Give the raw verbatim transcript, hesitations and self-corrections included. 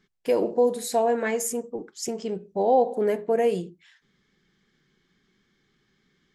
Porque o pôr do sol é mais cinco, cinco e pouco, né? Por aí.